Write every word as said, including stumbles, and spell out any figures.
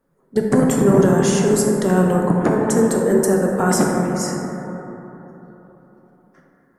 The bootloader shows a dialog prompting to enter the passphrase.